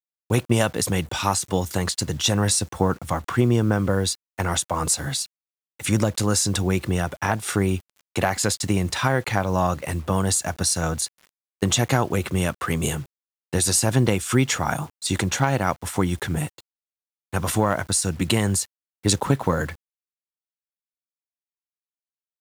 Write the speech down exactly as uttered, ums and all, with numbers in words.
Wake Me Up is made possible thanks to the generous support of our premium members and our sponsors. If you'd like to listen to Wake Me Up ad-free, get access to the entire catalog and bonus episodes, then check out Wake Me Up Premium. There's a seven-day free trial, so you can try it out before you commit. Now, before our episode begins, here's a quick word